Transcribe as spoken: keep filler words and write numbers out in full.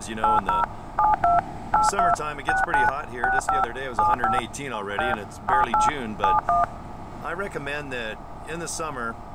You know, in the summertime it gets pretty hot here. Just the other day it was one hundred eighteen already, and it's barely June, but I recommend that in the summer